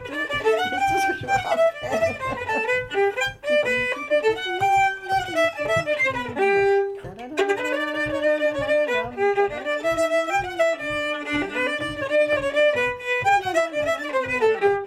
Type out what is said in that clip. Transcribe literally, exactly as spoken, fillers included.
Bist du schon mal